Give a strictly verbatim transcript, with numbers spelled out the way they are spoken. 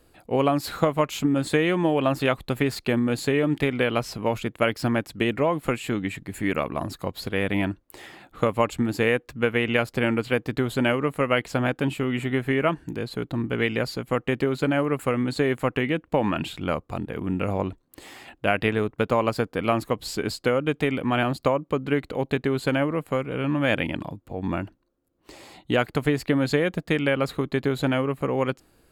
Ålands sjöfartsmuseum och Ålands jakt- och fiskemuseum tilldelas varsitt verksamhetsbidrag för tjugo tjugofyra av landskapsregeringen. Sjöfartsmuseet beviljas trehundratrettio tusen euro för verksamheten tjugo tjugofyra. Dessutom beviljas fyrtio tusen euro för museifartyget Pommerns löpande underhåll. Därtill utbetalas ett landskapsstöd till Mariannstad på drygt åttio tusen euro för renoveringen av Pommern. Jakt- och fiskemuseet tilldelas sjuttio tusen euro för året.